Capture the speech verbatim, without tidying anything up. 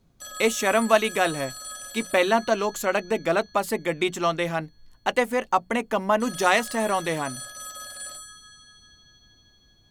ਇਹ ਸ਼ਰਮ ਵਾਲੀ ਗੱਲ ਹੈ ਕਿ ਪਹਿਲਾਂ ਤਾਂ ਲੋਕ ਸੜਕ ਦੇ ਗਲਤ ਪਾਸੇ ਗੱਡੀ ਚਲਾਉਂਦੇ ਹਨ ਅਤੇ ਫਿਰ ਆਪਣੇ ਕੰਮਾਂ ਨੂੰ ਜਾਇਜ਼ ਠਹਿਰਾਉਂਦੇ ਹਨ।